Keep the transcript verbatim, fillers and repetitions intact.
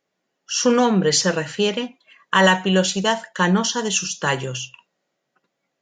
Su nombre se refiere a la pilosidad canosa de sus tallos.